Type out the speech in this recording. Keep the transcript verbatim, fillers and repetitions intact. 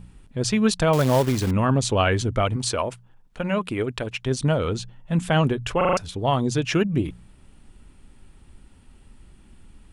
As he was telling all these enormous lies about himself, Pinocchio touched his nose and found it twice as long as it should be.